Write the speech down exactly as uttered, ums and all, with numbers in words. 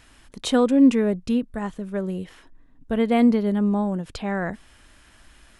The children drew a deep breath of relief, but it ended in a moan of terror.